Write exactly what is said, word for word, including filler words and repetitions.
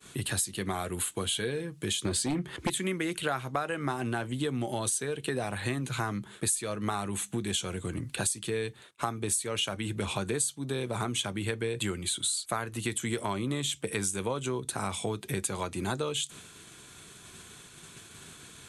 یک کسی که معروف باشه بشناسیم، میتونیم به یک رهبر معنوی معاصر که در هند هم بسیار معروف بود اشاره کنیم. کسی که هم بسیار شبیه به هادس بوده و هم شبیه به دیونیسوس. فردی که توی آیینش به ازدواج و تعهد اعتقادی نداشت